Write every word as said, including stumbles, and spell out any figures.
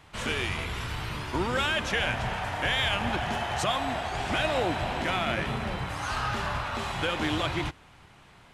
Ratchet, and some metal guy. They'll be lucky.